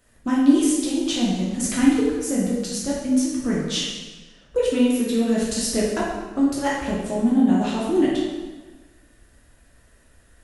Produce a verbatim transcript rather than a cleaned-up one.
My niece Jane Champion has kindly consented to step into the bridge, which means that you will have to step up onto that platform in another half minute.